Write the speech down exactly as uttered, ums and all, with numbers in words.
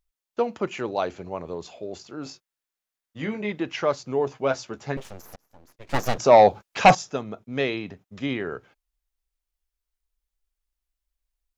Don't put your life in one of those holsters. You need to trust Northwest Retention Systems because it's all custom-made gear.